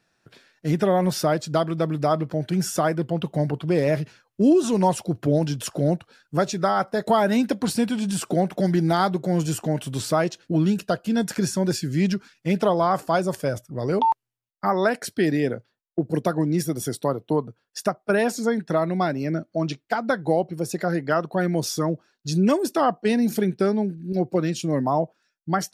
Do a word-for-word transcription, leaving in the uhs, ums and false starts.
Entra lá no site w w w ponto insider ponto com ponto b r, usa o nosso cupom de desconto, vai te dar até quarenta por cento de desconto combinado com os descontos do site. O link tá aqui na descrição desse vídeo. Entra lá, faz a festa, valeu? Alex Pereira, o protagonista dessa história toda, está prestes a entrar numa arena onde cada golpe vai ser carregado com a emoção de não estar apenas enfrentando um oponente normal, mas